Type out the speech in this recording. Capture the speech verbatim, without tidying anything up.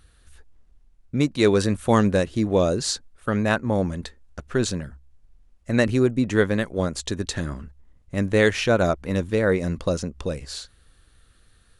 Mitya was informed that he was, from that moment, a prisoner, and that he would be driven at once to the town, and there shut up in a very unpleasant place.